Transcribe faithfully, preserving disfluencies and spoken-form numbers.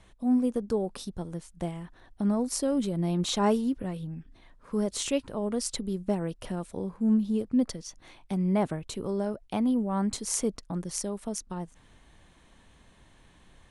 Only the doorkeeper lived there, an old soldier named Shaykh Ibrahim, who had strict orders to be very careful whom he admitted, and never to allow anyone to sit on the sofas by them.